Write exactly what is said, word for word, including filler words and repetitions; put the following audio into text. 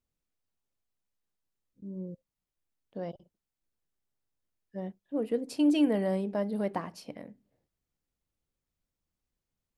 嗯，对对，我觉得亲近的人一般就会打钱。